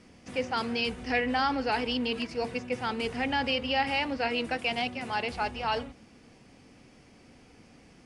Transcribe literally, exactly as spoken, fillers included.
के सामने धरना मुजाहिरीन ने डीसी ऑफिस के सामने धरना दे दिया है। मुजाहिरीन का कहना है कि हमारे शादी हाल